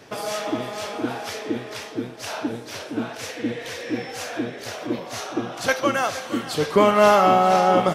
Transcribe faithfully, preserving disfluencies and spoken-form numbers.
چه کنم چه کنم